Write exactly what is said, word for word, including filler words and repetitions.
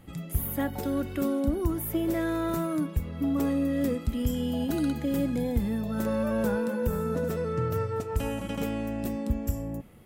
සතුටු සිනා මල් පීදෙනවා